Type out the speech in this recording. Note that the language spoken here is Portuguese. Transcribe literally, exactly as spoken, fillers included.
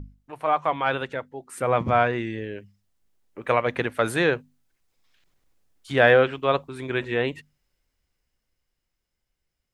Vou falar com a Mari daqui a pouco se ela vai. O que ela vai querer fazer. Que aí eu ajudo ela com os ingredientes.